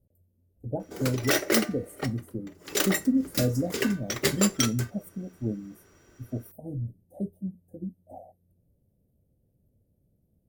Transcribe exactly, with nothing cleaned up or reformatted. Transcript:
The blackbird rested its nest in the tree, twisting its head left and right, blinking and testing its wings, before finally taking to the air.